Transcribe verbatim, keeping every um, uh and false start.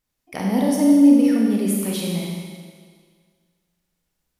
A narozeniny bychom měli stažené.